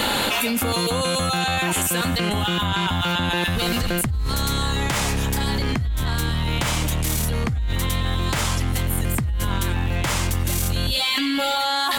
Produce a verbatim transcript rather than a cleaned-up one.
looking for something wild. When the dark of the night comes around, that's the time. The animal.